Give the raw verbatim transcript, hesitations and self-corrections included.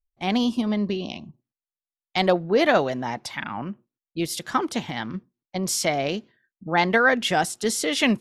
any human being. And a widow in that town used to come to him and say, render a just decision